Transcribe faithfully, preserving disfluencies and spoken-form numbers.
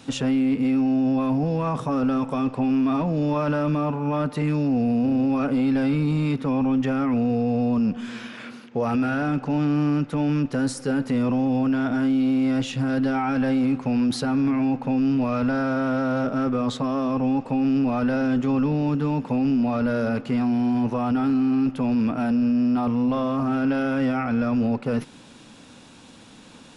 شيء وهو خلقكم أول مرة وإليه ترجعون وما كنتم تستترون أن يشهد عليكم سمعكم ولا أبصاركم ولا جلودكم ولكن ظننتم أن الله لا يعلم كثيرا